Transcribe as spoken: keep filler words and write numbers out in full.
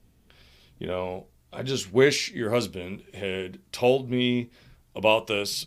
You know, I just wish your husband had told me about this